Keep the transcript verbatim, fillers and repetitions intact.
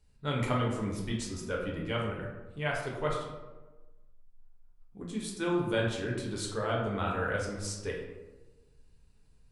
None coming from the speechless deputy governor, he asked a question. Would you still venture to describe the matter as a mistake?